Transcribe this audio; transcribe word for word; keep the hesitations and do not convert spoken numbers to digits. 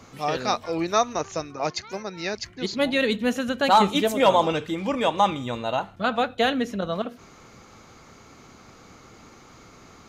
Hakan oyunu anlatsan da açıklama, niye açıklıyorsun? İtme diyorum, itmese zaten tamam, keseceğim. Tamam itmiyorum amına koyayım, vurmuyorum lan minyonlara. Ha bak gelmesin adamlar.